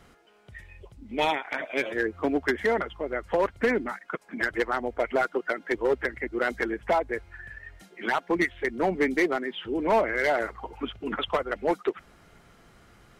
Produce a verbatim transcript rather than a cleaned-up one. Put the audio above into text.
Ma eh, comunque sia una squadra forte, ma ne avevamo parlato tante volte anche durante l'estate. Il Napoli, se non vendeva nessuno, era una squadra molto